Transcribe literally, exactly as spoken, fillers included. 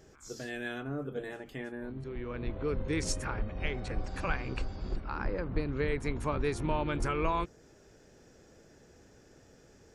The banana, the banana cannon. Do you any good this time, Agent Clank? I have been waiting for this moment a long...